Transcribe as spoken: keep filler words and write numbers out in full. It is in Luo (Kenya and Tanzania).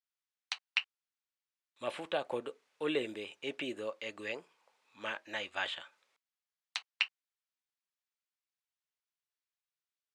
Mafuta kod olembe ipidho e gweng' ma Naivasha.